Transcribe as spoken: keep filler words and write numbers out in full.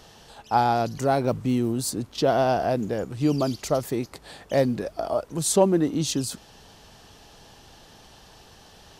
Uh, drug abuse uh, and uh, human traffic and uh, so many issues.